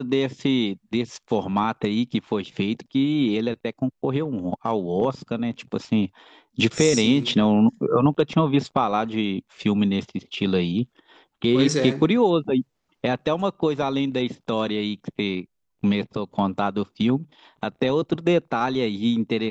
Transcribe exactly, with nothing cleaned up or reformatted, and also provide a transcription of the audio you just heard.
desse, desse formato aí que foi feito, que ele até concorreu um- ao Oscar, né? Tipo assim, diferente, né? Sim, Eu, nu- eu nunca tinha ouvido falar de filme nesse estilo aí. Fiquei, pois fiquei é. curioso aí. É até uma coisa além da história aí que você começou a contar do filme, até outro detalhe aí